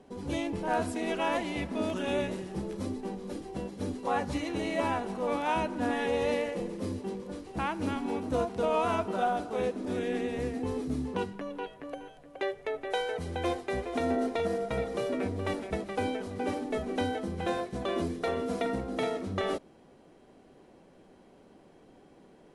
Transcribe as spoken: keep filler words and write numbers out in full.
Mintasira ibure kwa ajili yako Ana e Ana mtoto hapa kwetu e